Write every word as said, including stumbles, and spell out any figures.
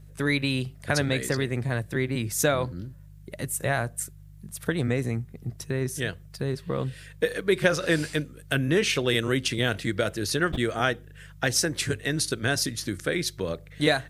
three D, kind of makes everything kind of three D. So mm-hmm. it's yeah, it's it's pretty amazing in today's yeah. today's world. Because in, in initially in reaching out to you about this interview, I I sent you an instant message through Facebook. Yeah.